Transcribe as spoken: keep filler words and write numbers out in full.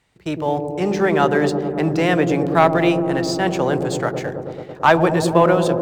people, injuring others, and damaging property and essential infrastructure. Eyewitness photos of